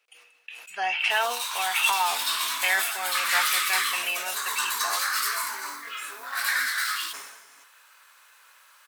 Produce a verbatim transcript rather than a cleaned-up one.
The hill or hall, therefore, would represent the name of the people.